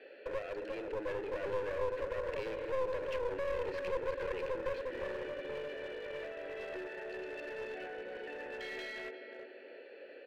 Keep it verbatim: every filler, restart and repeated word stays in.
अगर तीन को मैंने निकालना हो तब आप एक को तब छोड़ना है इसके अंदर गाड़ी के अंदर।